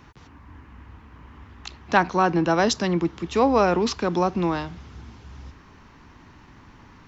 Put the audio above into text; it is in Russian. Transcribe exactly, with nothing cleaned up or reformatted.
так ладно давай что нибудь путевое русское блатное